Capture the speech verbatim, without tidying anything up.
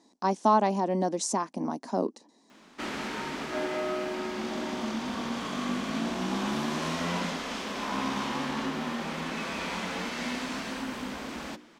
I thought I had another sack in my coat.